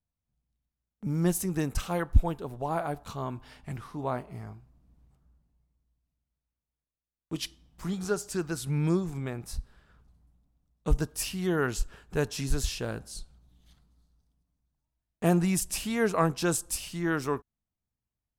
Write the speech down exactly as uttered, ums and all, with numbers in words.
missing the entire point of why I've come and who I am. Which brings us to this movement of the tears that Jesus sheds. And these tears aren't just tears or